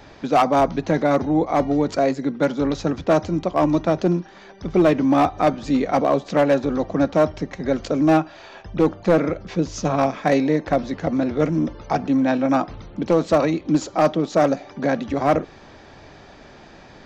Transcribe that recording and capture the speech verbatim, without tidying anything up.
ብዛዕባ ብተጋሩ ኣብ ወጻኢ ዝግበር ዘሎ ሰልፍታትን ተቃውሞታትን ብፍላይ ድማ ኣብዚ ኣብ ኣውስትራልያ ዘሎ ኩነታት ክገልጽልና ዶክተር ፍስሐ ሃይሌ ካብዚ ካብ መልበርን ዓዲምና ኣለና። ብተወሳኺ ምስ ኣቶ ሳልሕ ጋዲ ጆሃር